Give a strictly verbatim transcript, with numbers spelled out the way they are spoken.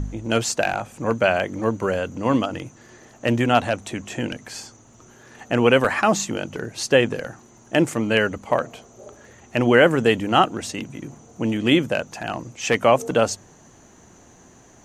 no staff, nor bag, nor bread, nor money, and do not have two tunics. And whatever house you enter, stay there, and from there depart. And wherever they do not receive you, when you leave that town, shake off the dust